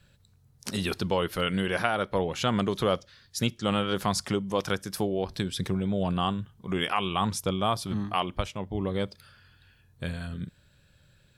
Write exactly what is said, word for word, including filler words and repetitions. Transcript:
i Göteborg för, nu är det här ett par år sedan, men då tror jag att snittlönen där det fanns klubb var trettiotvå tusen kronor i månaden, och då är det alla anställda, så mm. all personal på bolaget. Um,